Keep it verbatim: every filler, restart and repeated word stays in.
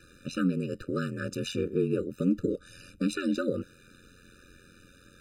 上面那个图案呢就是日月五风图。那上一周我们